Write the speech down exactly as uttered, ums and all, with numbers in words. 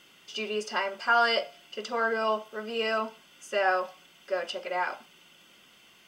Judy's Time palette tutorial review, so go check it out.